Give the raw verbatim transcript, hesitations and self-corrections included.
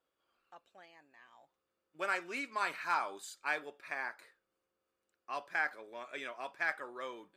a plan now. When I leave my house, I will pack. I'll pack a you know I'll pack a road